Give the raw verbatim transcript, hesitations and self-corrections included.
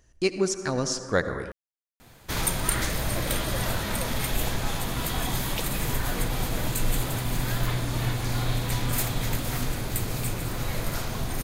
It was Alice Gregory.